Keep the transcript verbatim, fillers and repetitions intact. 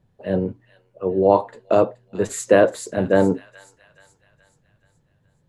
and uh, walked up the steps, and then